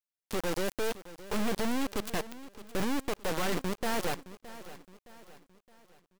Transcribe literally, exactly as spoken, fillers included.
کی وجہ سے انہیں دنیا کی چھت روح سے ورلڈ ہوتا جاتا